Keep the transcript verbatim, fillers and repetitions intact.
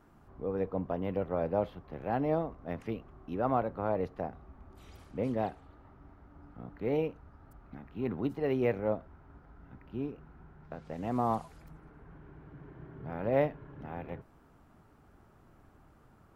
Huevo de compañero roedor subterráneo. En fin, y vamos a recoger esta. Venga. Ok. Aquí el buitre de hierro. Aquí la tenemos. Vale. A ver.